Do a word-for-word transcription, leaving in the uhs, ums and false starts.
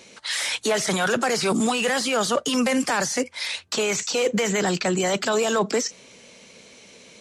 Y al señor le pareció muy gracioso inventarse que es que desde la alcaldía de Claudia López